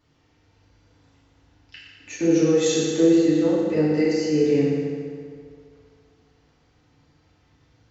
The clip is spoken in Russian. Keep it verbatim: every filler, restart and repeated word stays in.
чужой шестой сезон пятая серия